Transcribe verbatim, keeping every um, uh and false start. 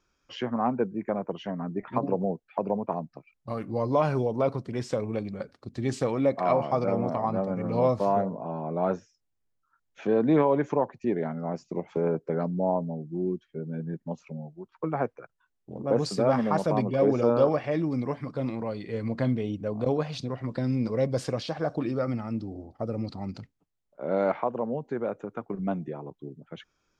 ترشيح من عندك، اديك انا ترشيح من عندك، حضرموت، حضرموت عنتر. آه، والله والله كنت لسه اقول لك دلوقتي، كنت لسه اقول لك او اه ده حضرموت من ده عنتر من اللي هو المطاعم، في. اه لو عايز، في ليه هو ليه فروع كتير يعني، لو عايز تروح في التجمع موجود، في مدينة نصر موجود، في كل حتة. والله بس بص ده بقى من حسب المطاعم الجو، لو الكويسة. جو حلو نروح مكان قريب، آه، مكان بعيد، لو جو وحش نروح مكان قريب. بس رشح لي اكل ايه بقى من عنده حضرموت عنتر. آه، حضرموت يبقى ت- تاكل مندي على طول، ما فيهاش